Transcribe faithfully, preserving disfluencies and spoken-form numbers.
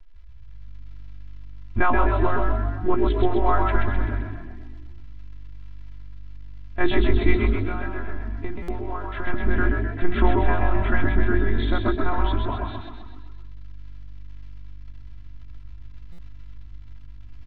Now let's learn what is four-wire transmitter. As you can see, in four-wire transmitter, control panel and transmitter use separate power supplies.